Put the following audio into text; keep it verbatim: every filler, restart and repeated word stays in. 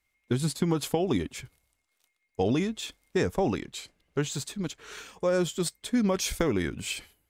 There's just too much foliage. Foliage? Yeah, foliage. There's just too much. Well, there's just too much foliage.